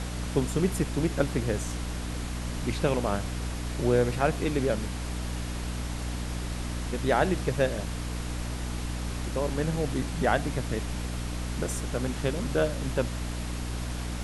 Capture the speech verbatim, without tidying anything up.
خمسمية ستمية الف جهاز بيشتغلوا معاه، ومش عارف ايه اللي بيعمل، بيعلي الكفاءة، بيطور منها وبيعلي كفاءتها. بس فمن خلال ده انت